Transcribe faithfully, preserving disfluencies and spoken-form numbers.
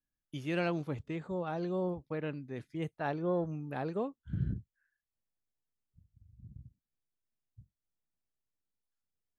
¿Hicieron algún festejo, algo? ¿Fueron de fiesta, algo, mm, algo?